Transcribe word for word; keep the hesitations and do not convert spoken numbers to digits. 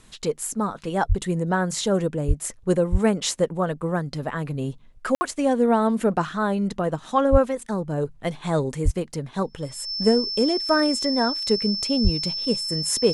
it smartly up between the man's shoulder blades with a wrench that won a grunt of agony, caught the other arm from behind by the hollow of its elbow and held his victim helpless, though ill-advised enough to continue to hiss and spit